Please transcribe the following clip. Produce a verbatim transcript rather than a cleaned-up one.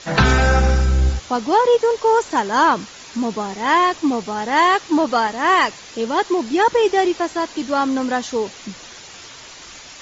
خوږو اوریدونکو سلام، مبارک مبارک مبارک. هیواد مو بیا په اداري فساد کې دوام نمره شو.